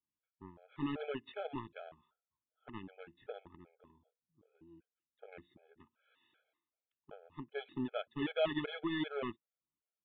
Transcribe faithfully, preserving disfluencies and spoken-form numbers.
하나님을 체험하자. 하나님을 체험하는 것 정했습니다. 함께 했습니다. 저희가 여호와의